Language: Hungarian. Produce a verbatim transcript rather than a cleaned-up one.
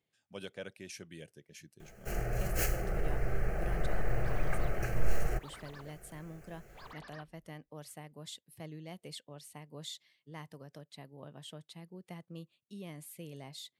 vagy akár a későbbi értékesítésben. Kezdődött, hogy a brancs alapú felület számunkra, mert alapvetően országos felület és országos látogatottságú, olvasottságú, tehát mi ilyen széles